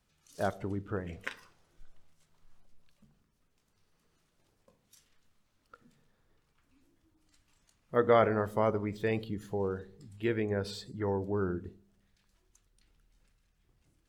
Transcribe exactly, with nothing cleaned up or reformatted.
after we pray. Our God and our Father, we thank you for giving us your word.